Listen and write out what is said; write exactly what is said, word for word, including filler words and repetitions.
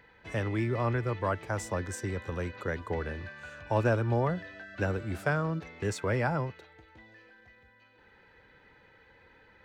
and we honor the broadcast legacy of the late Greg Gordon. All that and more, now that you found this way out.